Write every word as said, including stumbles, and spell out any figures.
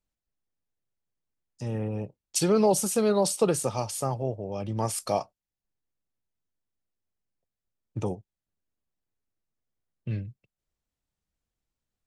えー、自分のおすすめのストレス発散方法はありますか？どう？うん。